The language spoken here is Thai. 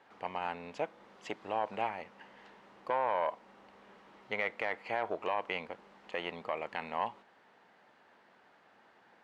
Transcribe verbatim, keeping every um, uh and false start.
ประมาณสักสิบรอบได้ก็ยังไงแกแค่หกรอบเองก็ใจเย็นก่อนละกันเนาะ